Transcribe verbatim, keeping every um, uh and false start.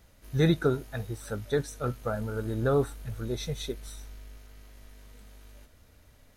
Lyrical, and his subjects are primarily love and relationships.